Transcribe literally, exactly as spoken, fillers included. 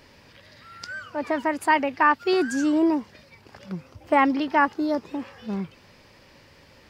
ਉੱਥੇ ਫਿਰ ਸਾਡੇ ਕਾਫੀ ਜੀ ਨੇ, ਫੈਮਿਲੀ ਕਾਫੀ ਉੱਥੇ।